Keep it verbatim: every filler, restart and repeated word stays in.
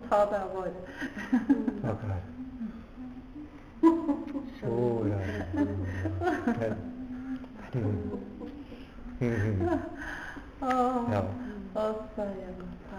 Tağda koy. Tağda. Oo ya. Ya. Olsun ya.